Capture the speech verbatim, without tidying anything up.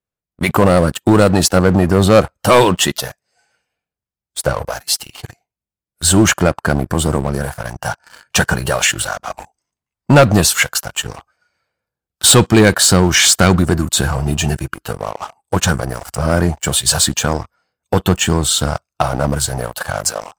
Vykonávať úradný stavebný dozor? To určite. Stavbári stíchli. S úšklapkami pozorovali referenta. Čakali ďalšiu zábavu. Na dnes však stačilo. Sopliak sa už stavby vedúceho nič nevypytoval. Očervenel v tvári, čo si zasičal, otočil sa a namrzene odchádzal.